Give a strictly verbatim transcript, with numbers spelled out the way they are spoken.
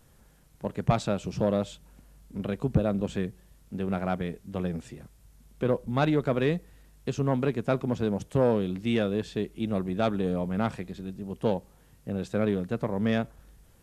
porque pasa sus horas recuperándose de una grave dolencia. Pero Mario Cabré es un hombre que, tal como se demostró el día de ese inolvidable homenaje que se le tributó en el escenario del Teatro Romea,